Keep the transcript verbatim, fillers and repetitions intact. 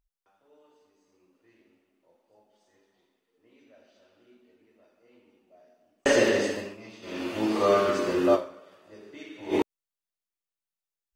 Ours is in vain of hope safety, neither shall he deliver any by its destination, who God is the Lord.